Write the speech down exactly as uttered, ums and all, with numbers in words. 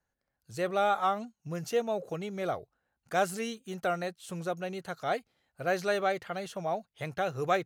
जेब्ला आं मोनसे मावख'नि मेलाव गाज्रि इन्टारनेट सुंजाबनायनि थाखाय रायज्लायबाय थानाय समाव हेंथा होबाय